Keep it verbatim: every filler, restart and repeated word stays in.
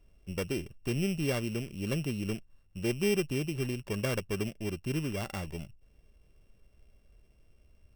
என்பது தென்னிந்தியாவிலும் இலங்கையிலும் வெவ்வேறு தேதிகளில் கொண்டாடப்படும் ஒரு திருவிழா ஆகும்.